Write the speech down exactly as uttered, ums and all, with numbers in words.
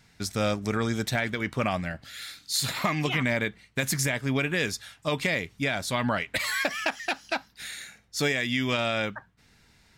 is the literally the tag that we put on there. So I'm looking yeah. at it. That's exactly what it is. Okay. Yeah. So I'm right. So yeah, you, uh,